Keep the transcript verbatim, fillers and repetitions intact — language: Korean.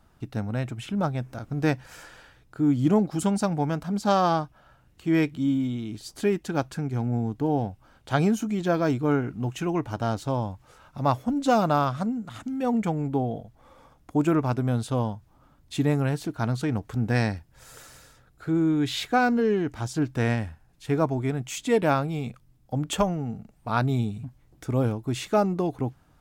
때문에 좀 실망했다. 근데 그 이론 구성상 보면 탐사 기획 이 스트레이트 같은 경우도 장인수 기자가 이걸 녹취록을 받아서 아마 혼자나 한, 한 명 정도 보조를 받으면서 진행을 했을 가능성이 높은데 그 시간을 봤을 때 제가 보기에는 취재량이 엄청 많이 들어요. 그 시간도 그렇고